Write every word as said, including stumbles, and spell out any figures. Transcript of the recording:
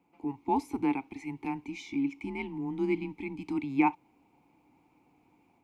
composta da rappresentanti scelti nel mondo dell'imprenditoria.